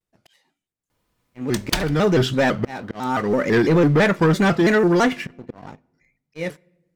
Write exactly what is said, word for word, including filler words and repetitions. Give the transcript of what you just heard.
And we've got to know this about, about God, or it, it would be better for us not to enter a relationship with God if